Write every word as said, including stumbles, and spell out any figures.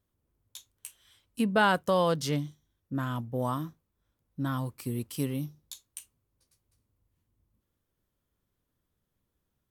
ibe atọ ọjị na abụọ na okirikiri.